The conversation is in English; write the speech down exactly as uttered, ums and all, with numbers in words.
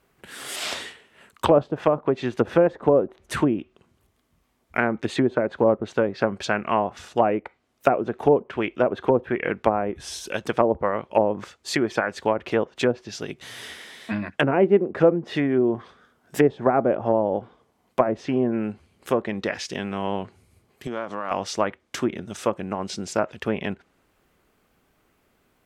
Clusterfuck, which is the first quote tweet, um, the Suicide Squad was thirty-seven percent off. Like, that was a quote tweet. That was quote tweeted by a developer of Suicide Squad Kill the Justice League. Mm. And I didn't come to this rabbit hole by seeing fucking Destin or whoever else, like, tweeting the fucking nonsense that they're tweeting.